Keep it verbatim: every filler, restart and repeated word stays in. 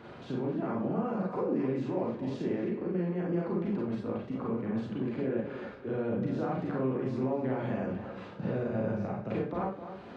se vogliamo, ma con dei risvolti seri. Mi ha, mi ha colpito questo articolo che messo tu, Michele, uh, this article is long ahead, uh, esatto. che, pa-